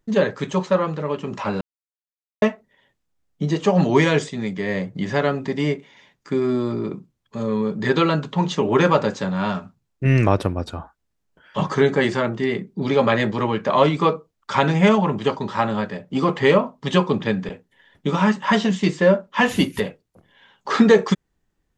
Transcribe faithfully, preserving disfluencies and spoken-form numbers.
이제 그쪽 사람들하고 좀 달라. 이제 조금 오해할 수 있는 게 이 사람들이 그 어, 네덜란드 통치를 오래 받았잖아. 음, 맞아, 맞아. 어, 그러니까 이 사람들이 우리가 만약에 물어볼 때, 어, 이거 가능해요? 그럼 무조건 가능하대. 이거 돼요? 무조건 된대. 이거 하, 하실 수 있어요? 할 수 있대. 근데